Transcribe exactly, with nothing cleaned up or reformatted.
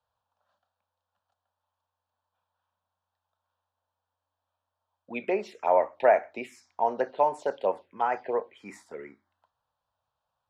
We base our practice on the concept of microhistory.